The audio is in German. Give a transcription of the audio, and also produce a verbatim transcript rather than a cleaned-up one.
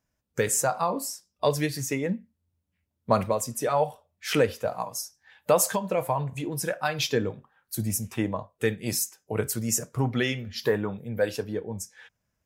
besser aus, als wir sie sehen. Manchmal sieht sie auch schlechter aus. Das kommt darauf an, wie unsere Einstellung zu diesem Thema denn ist oder zu dieser Problemstellung, in welcher wir uns